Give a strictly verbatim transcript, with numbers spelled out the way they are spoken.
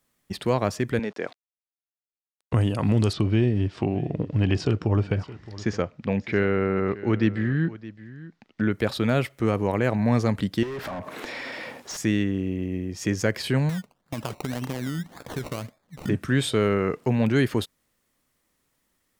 Histoire assez planétaire. Ouais, il y a un monde à sauver et il faut... on est les seuls pour le faire. C'est ça. Donc euh, au début, le personnage peut avoir l'air moins impliqué. Enfin, ses, ses actions... En parcours d'Angali, c'est quoi ? Et plus, euh, oh mon Dieu, il faut